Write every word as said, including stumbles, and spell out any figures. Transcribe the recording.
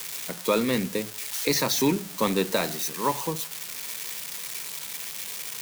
Actualmente es azul con detalles rojos